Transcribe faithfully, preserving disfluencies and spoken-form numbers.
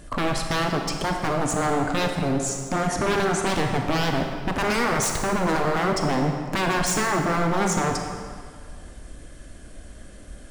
corresponded together his long confidence. The next morning's letter had brought it, but the man was totally unknown to them. They were so well muzzled.